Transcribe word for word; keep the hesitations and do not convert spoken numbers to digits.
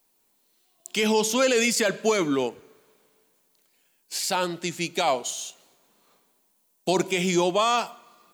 que Josué le dice al pueblo: santificaos, porque Jehová